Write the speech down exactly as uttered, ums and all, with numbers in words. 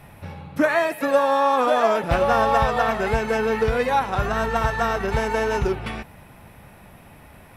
Praise the Lord. Hallelujah. Hallelujah.